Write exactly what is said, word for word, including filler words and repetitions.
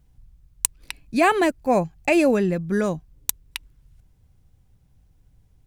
Yame kɔ eye wòle blɔ.